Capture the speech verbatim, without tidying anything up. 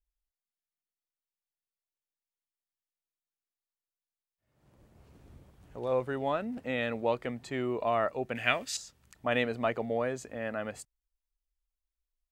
Hello everyone, and welcome to our open house. My name is Michael Moyes, and I'm a